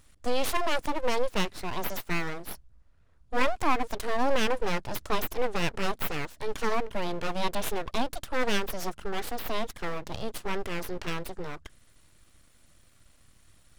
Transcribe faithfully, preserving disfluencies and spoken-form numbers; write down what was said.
The usual method of manufacture is as follows. One-third of the total amount of milk is placed in a vat by itself and colored green by the addition of eight to twelve ounces of commercial sage color to each one thousand pounds of milk.